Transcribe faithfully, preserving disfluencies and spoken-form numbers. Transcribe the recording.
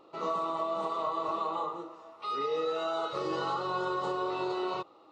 Việt Nam.